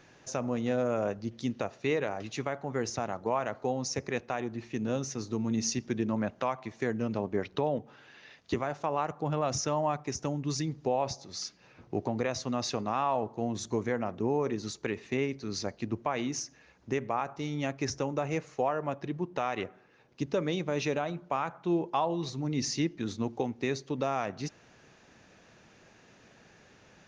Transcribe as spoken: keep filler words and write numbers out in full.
Essa manhã de quinta-feira, a gente vai conversar agora com o secretário de Finanças do município de Nome Toque, Fernando Alberton, que vai falar com relação à questão dos impostos. O Congresso Nacional, com os governadores, os prefeitos aqui do país, debatem a questão da reforma tributária, que também vai gerar impacto aos municípios no contexto da